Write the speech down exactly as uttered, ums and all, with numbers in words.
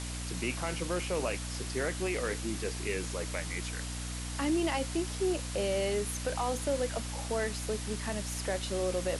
to be controversial, like satirically, or he just is like by nature? I mean, I think he is, but also like, of course, like we kind of stretch a little bit